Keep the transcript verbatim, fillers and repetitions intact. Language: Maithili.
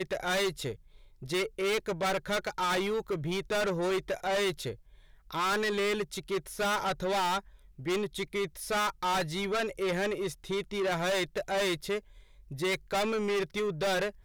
अछि जे एक बरखक आयुक भीतर होइत अछि, आन लेल चिकित्सा अथवा बिनु चिकित्सा आजीवन एहन स्थिति रहैत अछि जे कम मृत्यु दर